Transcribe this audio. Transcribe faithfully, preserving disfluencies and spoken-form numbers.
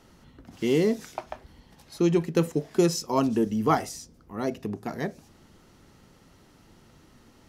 Okay. So, jom kita fokus on the device. Alright, kita buka kan.